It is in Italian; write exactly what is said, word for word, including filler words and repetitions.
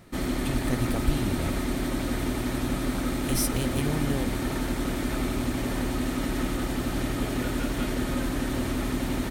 cerca di capire e, e, e non